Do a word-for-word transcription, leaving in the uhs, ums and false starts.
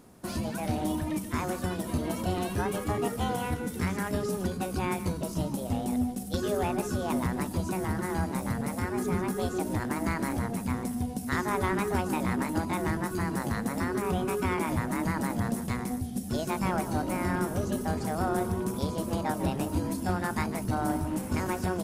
I was only three years dead, got it on the air. And now listen, little child, to the safety rail. Did you ever see a llama kiss a llama? Oh, a llama, llama, llama, kiss a llama, llama, llama, llama. Half a llama, twice a llama, not a llama, mama, llama, llama, in a car, a llama, llama, llama, llama. Is that how it's called now? Is it also old? Is it made of lemon juice, thrown up and cold? Now my song